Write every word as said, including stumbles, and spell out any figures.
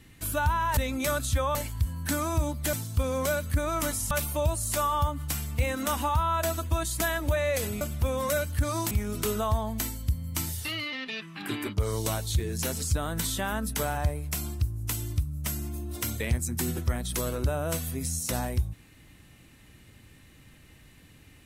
Fighting your choice, Kookaburra full song. In the heart of the bushland way, Kookaburra, you belong. Kookaburra watches as the sun shines bright, dancing through the branch, what a lovely sight.